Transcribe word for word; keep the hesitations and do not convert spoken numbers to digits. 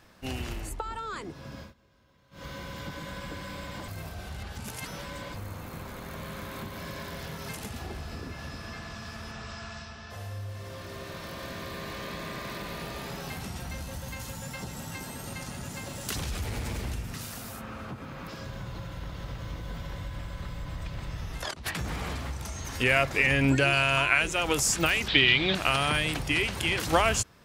Spot on! Yep, and uh, as I was sniping, I did get rushed.